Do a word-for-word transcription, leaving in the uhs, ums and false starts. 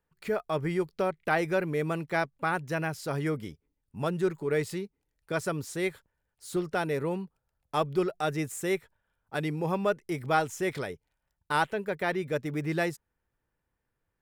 मुख्य अभियुक्त टाइगर मेमनका पाँचजना सहयोगी मन्जुर कुरैसी, कसम सेख, सुल्तान ए रोम, अब्दुल अजिज सेख अनि मोहम्मद इकबाल सेखलाई आतङ्ककारी गतिविधिलाई